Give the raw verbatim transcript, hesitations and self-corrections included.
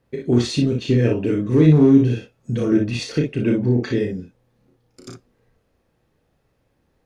au cimetière de Greenwood dans le district de Brooklyn.